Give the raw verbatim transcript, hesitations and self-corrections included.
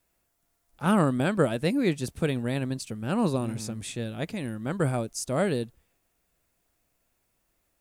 I don't remember. I think we were just putting random instrumentals on mm. or some shit. I can't even remember how it started.